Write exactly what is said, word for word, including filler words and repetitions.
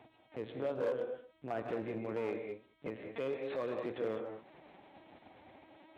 His brother, Michael D. Murray, is state solicitor.